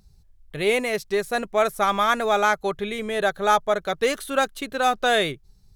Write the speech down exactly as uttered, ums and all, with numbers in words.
Train station पर सामानवला कोठलीमे रखला पर कतेक सुरक्षित रहतै?